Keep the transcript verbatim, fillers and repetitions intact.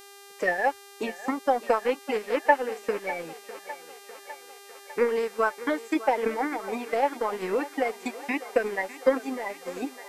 Ils sont encore éclairés par le soleil. On les voit principalement en hiver dans les hautes latitudes comme la Scandinavie,